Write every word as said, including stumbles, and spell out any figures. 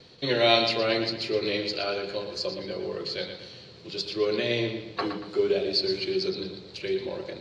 around trying to throw names out and come up with something that works, and we'll just throw a name, do GoDaddy searches and trademark, and